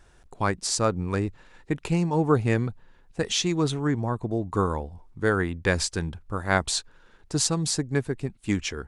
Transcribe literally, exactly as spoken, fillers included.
Quite suddenly it came over him that she was a remarkable girl, very destined, perhaps, to some significant future.